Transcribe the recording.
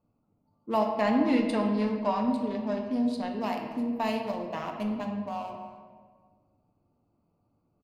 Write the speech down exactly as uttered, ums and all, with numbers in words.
落緊雨仲要趕住去天水圍天輝路打乒乓波